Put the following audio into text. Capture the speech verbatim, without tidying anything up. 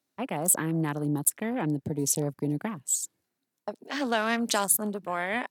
Hi, guys. I'm Natalie Metzger. I'm the producer of Greener Grass. Hello, I'm Jocelyn DeBoer.